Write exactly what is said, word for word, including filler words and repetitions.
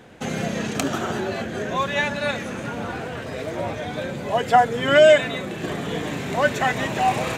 अच्छा नहीं हुए अच्छा नहीं